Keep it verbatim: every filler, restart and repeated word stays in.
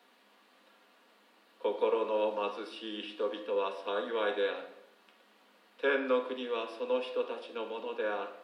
心の貧しい人々は幸いである。天の国はその人たちのものである。